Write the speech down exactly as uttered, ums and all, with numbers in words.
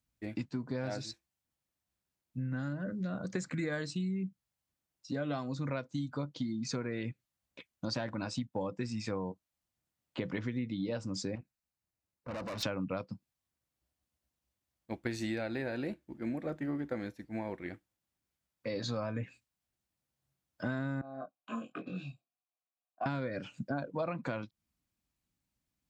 ¿Qué? ¿Y tú qué haces? haces? Nada, nada, te escribí a ver si, si hablábamos un ratico aquí sobre, no sé, algunas hipótesis o qué preferirías, no sé, para pasar un rato. No, pues sí, dale, dale. Juguemos un ratico que también estoy como aburrido. Eso, dale. Ah, a ver, a ver, voy a arrancar.